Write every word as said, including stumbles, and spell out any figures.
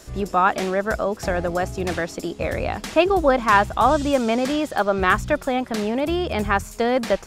You bought in River Oaks or the West University area. Tanglewood has all of the amenities of a master plan community and has stood the